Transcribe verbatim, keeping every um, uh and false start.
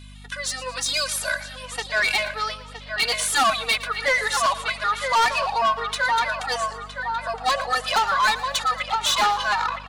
I presume it was you, sir, he said very angrily. And if so, you may prepare yourself for either flogging or return to your prison. For one or the other, I am determined you shall have.